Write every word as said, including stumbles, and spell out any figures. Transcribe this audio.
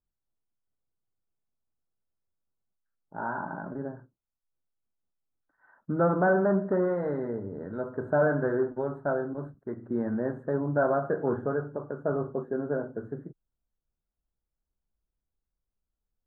Ah, mira. Normalmente los que saben de béisbol sabemos que quien es segunda base o shortstop, esas dos posiciones en específico,